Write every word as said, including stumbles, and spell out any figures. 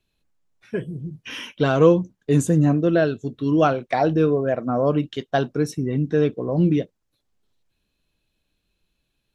Claro, enseñándole al futuro alcalde, gobernador y qué tal presidente de Colombia.